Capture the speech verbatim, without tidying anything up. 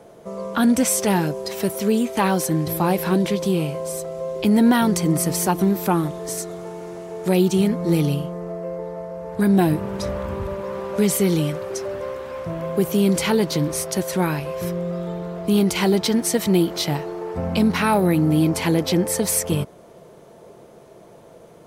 Undisturbed for three thousand five hundred years, in the mountains of southern France, Radiant Lily. Remote, resilient, with the intelligence to thrive. The intelligence of nature, empowering the intelligence of skin.